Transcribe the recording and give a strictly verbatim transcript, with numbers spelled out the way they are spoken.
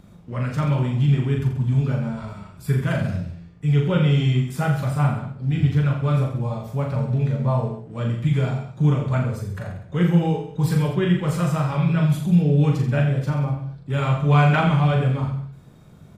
wanachama wengine wetu kujiunga na serikali. Ingekuwa ni sadfa sana mimi tena kuanza kuwafuata wabunge ambao walipiga kura upande wa serikali. Kwa hivyo kusema kweli, kwa sasa hamna msukumo wowote ndani ya chama ya kuandama hawa jamaa.